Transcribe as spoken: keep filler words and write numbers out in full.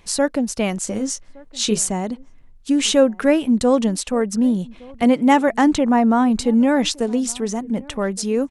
"Circumstances," she said. "You showed great indulgence towards me, and it never entered my mind to nourish the least resentment towards you.